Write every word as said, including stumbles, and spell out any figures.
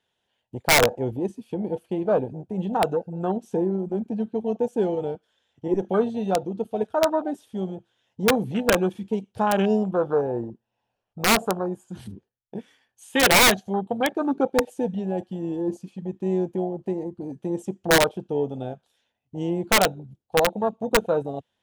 E, cara, eu vi esse filme, eu fiquei, velho, não entendi nada, não sei, não entendi o que aconteceu, né? E aí depois de adulto eu falei, cara, eu vou ver esse filme. E eu vi, velho, eu fiquei, caramba, velho. Nossa, mas será? Tipo, como é que eu nunca percebi, né, que esse filme tem, tem, um- tem, tem esse plot todo, né? E, cara, coloca uma pulga atrás da nossa.